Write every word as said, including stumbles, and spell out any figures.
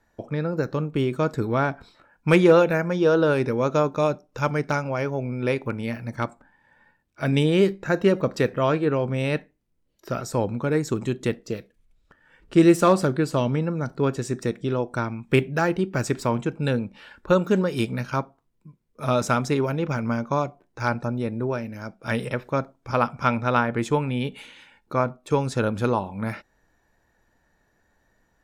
เนี่ยตั้งแต่ต้นปีก็ถือว่าไม่เยอะนะไม่เยอะเลยแต่ว่าก็ก็ถ้าไม่ตั้งไว้คงเล็กกว่านี้นะครับอันนี้ถ้าเทียบกับเจ็ดร้อยกิโลเมตรสะสมก็ได้ ศูนย์จุดเจ็ดเจ็ด คีรีเซล สามจุดสอง มีน้ำหนักตัวเจ็ดสิบเจ็ดกิโลกรัมปิดได้ที่ แปดสิบสองจุดหนึ่ง เพิ่มขึ้นมาอีกนะครับเอ่อ สามสี่ วันที่ผ่านมาก็ทานตอนเย็นด้วยนะครับ ไอ เอฟ ก็พังทลายไปช่วงนี้ก็ช่วงเฉลิมฉลองนะ